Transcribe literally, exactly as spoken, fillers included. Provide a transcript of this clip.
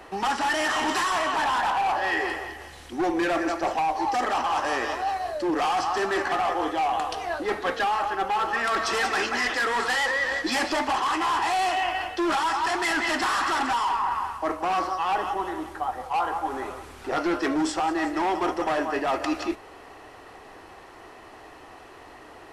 मज़ारे खुदा पर आ रहा है, वो मेरा मुस्तफा उतर रहा है, तू रास्ते में खड़ा हो जा। ये पचास नमाजें और छह महीने के रोजे ये तो बहाना है, तू रास्ते में इल्तिजा करना। और बाज आरिफों ने लिखा है, आरिफों ने, कि हजरत मूसा ने नौ मरतबा इल्तिजा की थी।